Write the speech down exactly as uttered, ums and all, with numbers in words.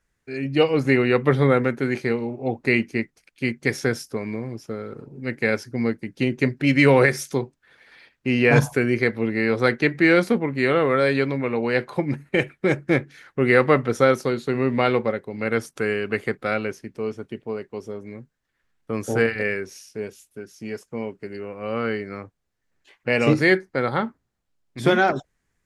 Eh, Yo os digo, yo personalmente dije, "O- ok, ¿qué, qué, qué es esto, no? O sea, me quedé así como de que, ¿quién, quién pidió esto? Y ya este dije, porque, o sea, ¿quién pidió esto? Porque yo la verdad yo no me lo voy a comer. Porque yo para empezar soy, soy muy malo para comer este vegetales y todo ese tipo de cosas, ¿no? Ok. Entonces, este sí es como que digo, ay, no. Pero Sí, sí, pero ajá. Ujú. suena,